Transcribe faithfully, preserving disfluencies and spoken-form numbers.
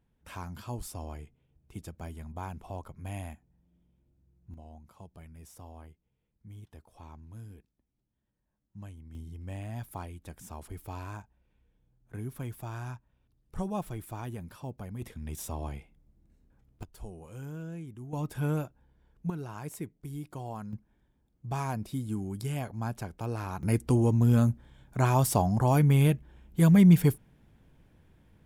ทางเข้าซอยที่จะไปยังบ้านพ่อกับแม่มองเข้าไปในซอยมีแต่ความมืดไม่มีแม้ไฟจากเสาไฟฟ้าหรือไฟฟ้าเพราะว่าไฟฟ้ายังเข้าไปไม่ถึงในซอยปะโถเอ้ยดูเอาเถอะเมื่อหลายสิบปีก่อนบ้านที่อยู่แยกมาจากตลาดในตัวเมืองราวสองร้อยเมตรยังไม่มีไฟ